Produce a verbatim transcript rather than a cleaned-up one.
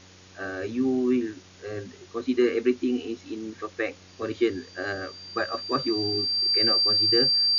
uh, you will uh, consider everything is in perfect condition, uh, but of course you cannot consider